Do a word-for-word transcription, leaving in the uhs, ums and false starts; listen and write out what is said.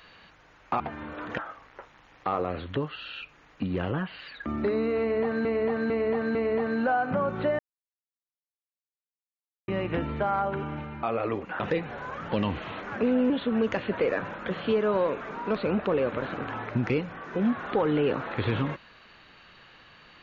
A, a las dos y a las... En, en, en, en la noche y de sal. A la luna. ¿Café o no? No soy muy cafetera. Prefiero, no sé, un poleo, por ejemplo. ¿Un qué? Un poleo. ¿Qué es eso?